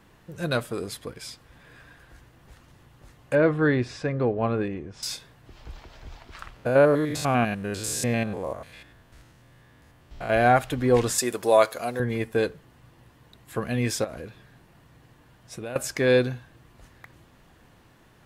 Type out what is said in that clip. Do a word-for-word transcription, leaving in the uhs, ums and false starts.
enough of this place. Every single one of these, every time there's a sand block, I have to be able to see the block underneath it from any side. So that's good.